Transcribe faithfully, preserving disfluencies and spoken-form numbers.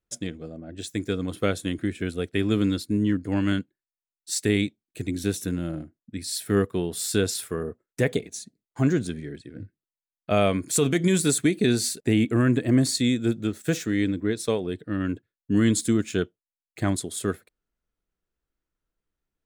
fascinated with them. I just think they're the most fascinating creatures. Like they live in this near dormant state, can exist in a these spherical cysts for decades, hundreds of years even. Um, so the big news this week is they earned M S C, the, the fishery in the Great Salt Lake earned Marine Stewardship Council certification.